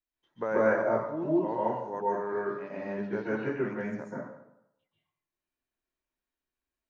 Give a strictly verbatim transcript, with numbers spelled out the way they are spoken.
by a pool of water and necessity to drink some.